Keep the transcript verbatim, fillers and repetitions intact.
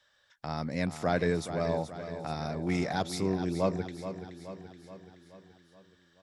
um, and Friday as well. Uh, we absolutely love the